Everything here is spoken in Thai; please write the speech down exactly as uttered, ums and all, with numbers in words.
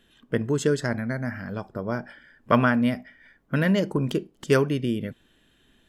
เป็นผู้เชี่ยวชาญทางด้านอาหารหรอกแต่ว่าประมาณนี้เพราะนั้นเนี่ยคุณเคี้ยวดีๆเนี่ย